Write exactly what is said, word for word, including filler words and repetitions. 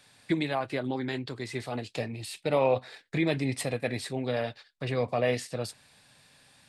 più mirati al movimento che si fa nel tennis. Però prima di iniziare tennis comunque facevo palestra,